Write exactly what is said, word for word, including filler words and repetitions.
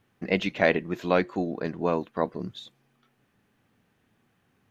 educated with local and world problems.